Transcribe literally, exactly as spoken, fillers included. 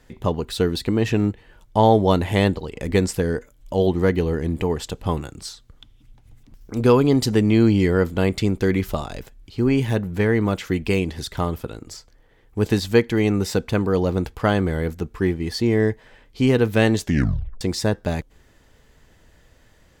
Public Service Commission all won handily against their old regular endorsed opponents. Going into the new year of nineteen thirty-five, Huey had very much regained his confidence. With his victory in the September eleventh primary of the previous year, he had avenged the embarrassing setback